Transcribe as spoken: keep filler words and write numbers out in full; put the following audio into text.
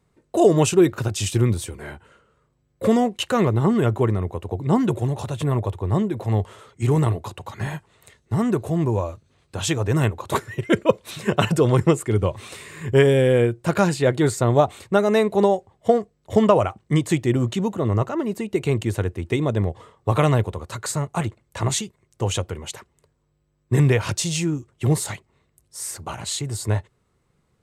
構面白い形してるんですよね。この期間が何の役割なのかとか、なんでこの形なのかとか、なんでこの色なのかとかね、なんで昆布は出汁が出ないのかとか、ね、いろいろあると思いますけれど、えー、高橋明義さんは長年この本本俵についている浮袋の中身について研究されていて、今でもわからないことがたくさんあり楽しいとおっしゃっておりました。年齢はちじゅうよんさい、素晴らしいですね。